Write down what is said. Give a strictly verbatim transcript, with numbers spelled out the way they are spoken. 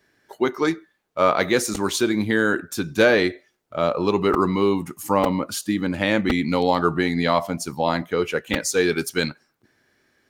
quickly. Uh, I guess as we're sitting here today, uh, a little bit removed from Stephen Hamby no longer being the offensive line coach, I can't say that it's been